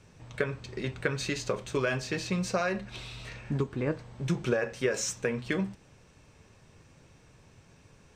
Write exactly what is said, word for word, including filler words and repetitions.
Con it consists of two lenses inside. Doublet. Doublet, yes, thank you.